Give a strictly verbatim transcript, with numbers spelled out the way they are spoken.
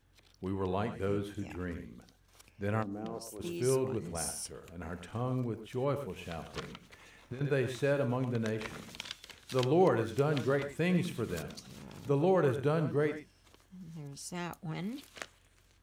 We were like those who dream. Then our mouth was filled with laughter, and our tongue with joyful shouting. Then they said among the nations, the Lord has done great things for them. The Lord has done great... There's that one.